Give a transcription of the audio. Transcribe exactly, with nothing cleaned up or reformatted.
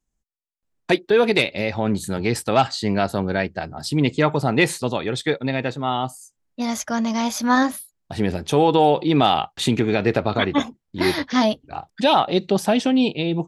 はい。というわけで、えー、本日のゲストはシンガーソングライターの足峰清子さんです。どうぞよろしくお願いいたします。よろしくお願いします。足峰さん、ちょうど今、新曲が出たばかりというはい。じゃあ、えっと、最初に、えー、僕